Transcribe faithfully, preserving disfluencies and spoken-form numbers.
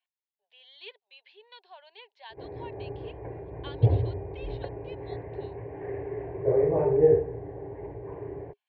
দিল্লির বিভিন্ন ধরনের জাদুঘর দেখে আমি সত্যি সত্যি মুগ্ধ।